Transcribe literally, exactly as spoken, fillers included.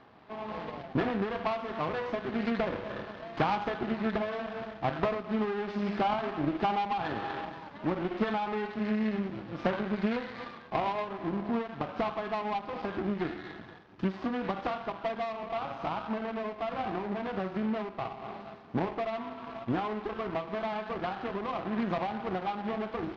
नहीं, मेरे पास एक और एक सर्टिफिकेट है। क्या सर्टिफिकेट है? अकबरुद्दीन ओवैसी का एक निकाहनामा है, वो निकाहनामे की सर्टिफिकेट, और उनको एक बच्चा पैदा हुआ तो सर्टिफिकेट। किसी भी बच्चा कब पैदा होता, सात महीने में होता या नौ महीने दस दिन में होता। मोहतरम, यहाँ उनको कोई मकबरा है तो जाके बोलो, अभी भी जबान को लगाम दिया, मैं तो